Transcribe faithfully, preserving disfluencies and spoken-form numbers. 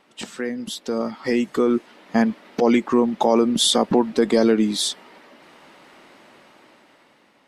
Each frames the Heikel and polychrome columns support the galleries.